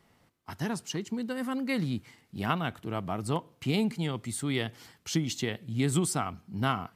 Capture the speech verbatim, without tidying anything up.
A teraz przejdźmy do Ewangelii Jana, która bardzo pięknie opisuje przyjście Jezusa na